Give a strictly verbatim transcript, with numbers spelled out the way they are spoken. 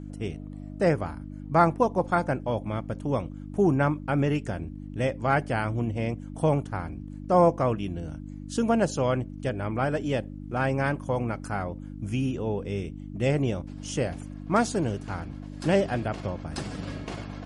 เทศแต่ว่าบางพวกก็พากันออกมาประท้วงผู้นำอเมริกันและวาจาหุนแหงของฐานต่อเกาหลีเหนือซึ่งวรรณสรจะนำรายละเอียดรายงานของนักข่าว วี โอ เอ Daniel Sheff มาเสนอฐานในอันดับต่อไป